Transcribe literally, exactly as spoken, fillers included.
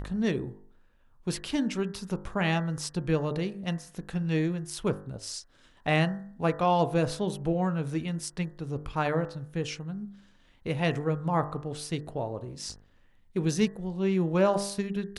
canoe, was kindred to the pram in stability and to the canoe in swiftness, and, like all vessels born of the instinct of the pirate and fisherman, it had remarkable sea qualities. It was equally well suited